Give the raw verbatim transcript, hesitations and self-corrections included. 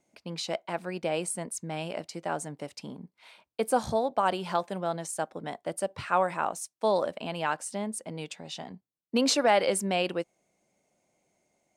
Ningxia every day since May of two thousand fifteen. It's a whole body health and wellness supplement that's a powerhouse full of antioxidants and nutrition. Ningxia Red is made with